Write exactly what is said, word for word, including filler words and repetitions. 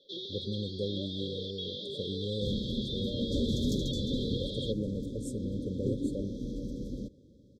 برنامج دولي، اتفاقيات، افتكر لما تحس ان ممكن ده يحصل.